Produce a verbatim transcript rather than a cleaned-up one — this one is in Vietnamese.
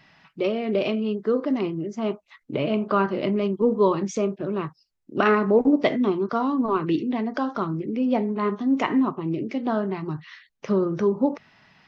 để để em nghiên cứu cái này nữa xem, để em coi thử, em lên Google em xem thử là ba bốn cái tỉnh này nó có ngoài biển ra nó có còn những cái danh lam thắng cảnh hoặc là những cái nơi nào mà thường thu hút